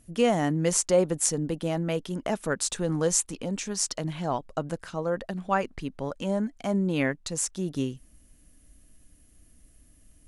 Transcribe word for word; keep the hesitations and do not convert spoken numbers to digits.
Again, Miss Davidson began making efforts to enlist the interest and help of the colored and white people in and near Tuskegee.